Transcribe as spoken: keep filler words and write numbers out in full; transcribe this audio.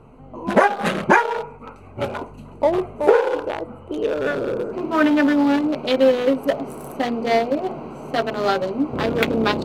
Good morning, everyone. It is Sunday, seven eleven. I grew up in